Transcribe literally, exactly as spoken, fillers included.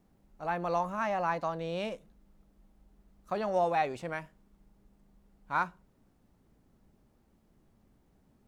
อะไรมาร้องไห้อะไรตอนนี้เขายังวอลแวร์อยู่ใช่ไหมฮะ